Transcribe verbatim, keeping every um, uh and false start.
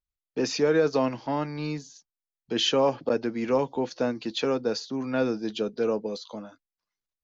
بسیاری از آنها نیز به شاه بد و بیراه گفتند که چرا دستور نداده جاده را باز کنند.